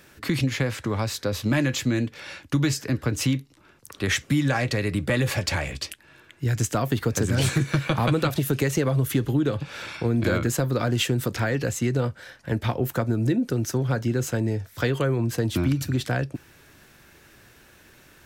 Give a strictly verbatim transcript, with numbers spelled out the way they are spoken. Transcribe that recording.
Küchenchef, du hast das Management. Du bist im Prinzip der Spielleiter, der die Bälle verteilt. Ja, das darf ich, Gott sei Dank. Aber man darf nicht vergessen, ich habe auch noch vier Brüder. Und ja. äh, deshalb wird alles schön verteilt, dass jeder ein paar Aufgaben nimmt. Und so hat jeder seine Freiräume, um sein Spiel ja. zu gestalten.